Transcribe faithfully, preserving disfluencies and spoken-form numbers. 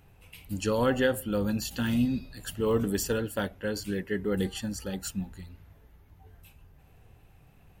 George F. Loewenstein explored visceral factors related to addictions like smoking.